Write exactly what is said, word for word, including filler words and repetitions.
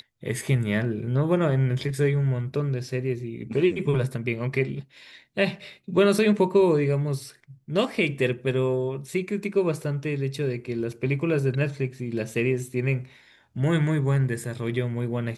Es genial. No, bueno, en Netflix hay un montón de series y películas también, aunque, el- eh, bueno, soy un poco, digamos, no hater, pero sí critico bastante el hecho de que las películas de Netflix y las series tienen muy, muy buen desarrollo, muy buena